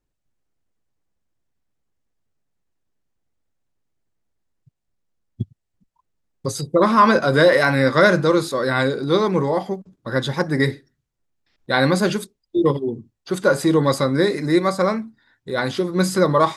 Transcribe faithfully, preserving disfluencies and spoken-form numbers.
بس الصراحة عمل أداء، يعني غير الدوري السعودي، يعني لولا مروحه ما كانش حد جه. يعني مثلا شفت تأثيره هو، شوف تأثيره مثلا ليه ليه مثلا. يعني شوف ميسي لما راح